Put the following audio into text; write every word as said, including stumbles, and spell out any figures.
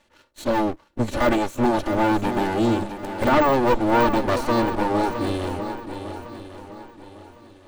So we try to influence the world that they're in. And I don't want the world that my son will go with me in.